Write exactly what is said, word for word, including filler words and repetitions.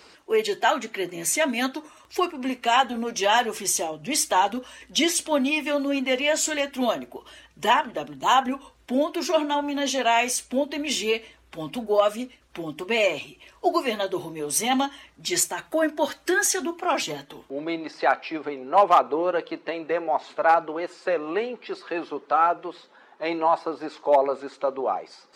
O edital de credenciamento foi publicado no Diário Oficial do Estado, disponível no endereço eletrônico w w w ponto jornal minas gerais ponto m g ponto gov ponto b r. O governador Romeu Zema destacou a importância do projeto. Uma iniciativa inovadora que tem demonstrado excelentes resultados em nossas escolas estaduais.